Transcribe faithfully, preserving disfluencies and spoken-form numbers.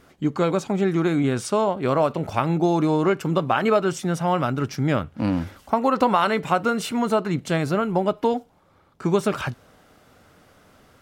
육개월과 성실률에 의해서 여러 어떤 광고료를 좀 더 많이 받을 수 있는 상황을 만들어주면 음. 광고를 더 많이 받은 신문사들 입장에서는 뭔가 또 그것을 가